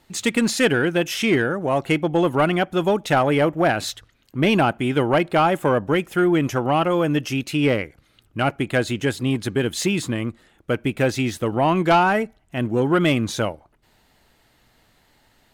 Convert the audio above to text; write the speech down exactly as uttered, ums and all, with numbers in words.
It's to consider that Scheer, while capable of running up the vote tally out west, may not be the right guy for a breakthrough in Toronto and the G T A. Not because he just needs a bit of seasoning, but because he's the wrong guy and will remain so.